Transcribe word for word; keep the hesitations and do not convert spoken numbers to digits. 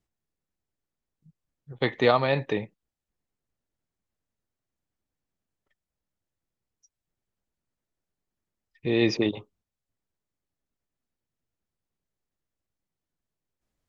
Efectivamente. Sí, sí.